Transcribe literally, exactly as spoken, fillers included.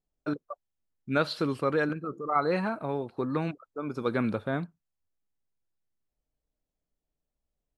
نفس الطريقة اللي انت بتقول عليها، هو كلهم افلام بتبقى جامدة، فاهم؟